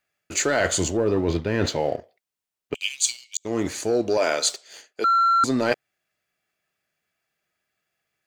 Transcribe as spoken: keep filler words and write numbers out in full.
The tracks was where there was a dance hall. The dance hall was going full blast. It was a night.